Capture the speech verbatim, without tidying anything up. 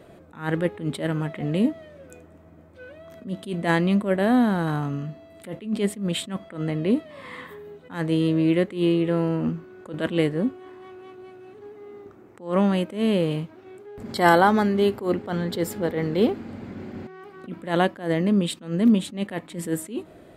ఆరబెట్టి ఉంచారన్నమాట అండి. మీకు ఈ ధాన్యం కూడా కటింగ్ చేసి మిషన్ ఒకటి ఉందండి, అది వీడియో తీయడం కుదరలేదు. పూర్వం అయితే చాలామంది కూలి పనులు చేసేవారండి, ఇప్పుడు అలా కాదండి, మిషన్ ఉంది, మిషనే కట్ చేసేసి